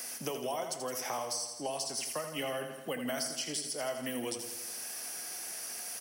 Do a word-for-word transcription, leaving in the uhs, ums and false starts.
The Wadsworth House lost its front yard when Massachusetts Avenue was